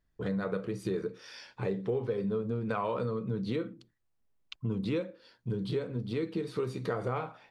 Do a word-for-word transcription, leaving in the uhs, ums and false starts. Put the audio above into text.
o reinado da princesa. Aí, pô, velho, no, no, na hora- no, no dia, no dia, no dia, no dia que eles foram se casar,